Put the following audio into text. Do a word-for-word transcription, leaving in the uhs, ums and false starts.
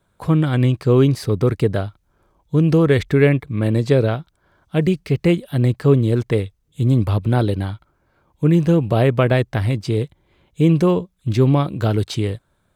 ᱠᱷᱚᱱ ᱟᱹᱱᱟᱹᱭᱠᱟᱹᱣᱤᱧ ᱥᱚᱫᱚᱨ ᱠᱮᱫᱟ ᱩᱱᱫᱚ ᱨᱮᱥᱴᱩᱨᱮᱱᱴ ᱢᱚᱱᱮᱡᱟᱨᱟᱜ ᱟᱹᱰᱤ ᱠᱮᱴᱮᱡ ᱟᱹᱱᱟᱹᱭᱠᱟᱹᱣ ᱧᱮᱞᱛᱮ ᱤᱧᱤᱧ ᱵᱷᱟᱵᱽᱱᱟ ᱞᱮᱱᱟ ᱾ ᱩᱱᱤ ᱫᱚ ᱵᱟᱭ ᱵᱟᱰᱟᱭ ᱛᱟᱦᱮᱸ ᱡᱮ ᱤᱧ ᱫᱚ ᱡᱚᱢᱟᱜ ᱜᱟᱞᱚᱪᱤᱭᱟᱹ ᱾